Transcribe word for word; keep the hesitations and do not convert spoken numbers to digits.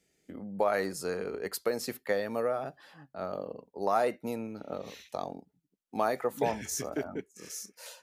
buy the expensive camera, uh, lighting, uh, там, microphones, and